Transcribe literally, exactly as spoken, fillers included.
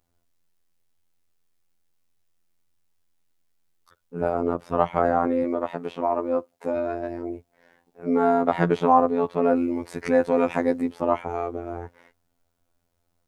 لا انا بصراحة يعني ما بحبش العربيات، آه، يعني ما بحبش العربيات ولا الموتوسيكلات ولا الحاجات دي بصراحة.